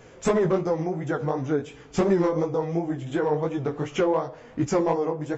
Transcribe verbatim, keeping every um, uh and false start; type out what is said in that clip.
Co mi będą mówić, jak mam żyć? Co mi będą mówić, gdzie mam chodzić do kościoła i co mam robić, jak